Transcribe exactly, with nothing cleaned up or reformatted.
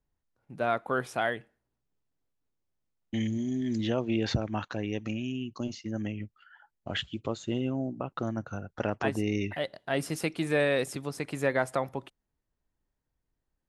da Corsair. Hum, já vi essa marca aí, é bem conhecida mesmo. Acho que pode ser um bacana, cara, pra Aí, poder. aí, aí se você quiser, se você quiser gastar um pouquinho